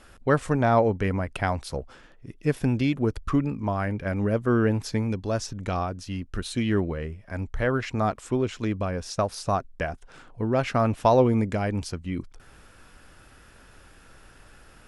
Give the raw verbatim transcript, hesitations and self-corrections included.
Wherefore now obey my counsel. If indeed with prudent mind and reverencing the blessed gods ye pursue your way, and perish not foolishly by a self-sought death, or rush on following the guidance of youth.